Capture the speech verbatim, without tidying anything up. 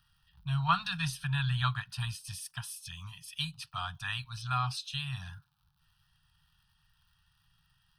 No wonder this vanilla yoghurt tastes disgusting. Its eat-bar date was last year.